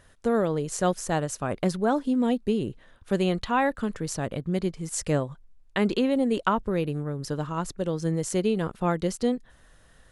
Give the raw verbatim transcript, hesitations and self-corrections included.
Thoroughly self-satisfied, as well he might be, for the entire countryside admitted his skill, and even in the operating rooms of the hospitals in the city not far distant,